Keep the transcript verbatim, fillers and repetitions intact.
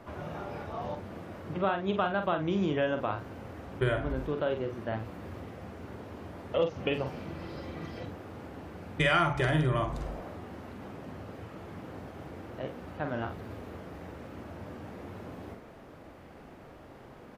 你把你把那把迷你扔了吧。对啊。能不能多到一点子弹？二十倍钟。点啊，点就行了。哎，开门了。